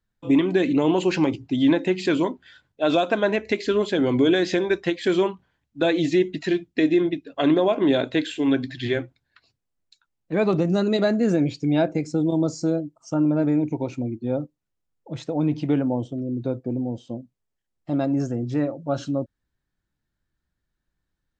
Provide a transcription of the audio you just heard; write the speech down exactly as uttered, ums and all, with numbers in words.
Benim de inanılmaz hoşuma gitti. Yine tek sezon. Ya zaten ben hep tek sezon seviyorum. Böyle senin de tek sezon da izleyip bitir dediğim bir anime var mı ya? Tek sezonda bitireceğim. Evet, o dediğin animeyi ben de izlemiştim ya. Tek sezon olması kısa animeler benim çok hoşuma gidiyor. O işte on iki bölüm olsun, yirmi dört bölüm olsun. Hemen izleyince başında